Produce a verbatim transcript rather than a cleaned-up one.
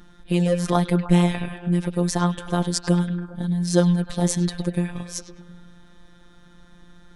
He lives like a bear, never goes out without his gun, and is only pleasant with the girls.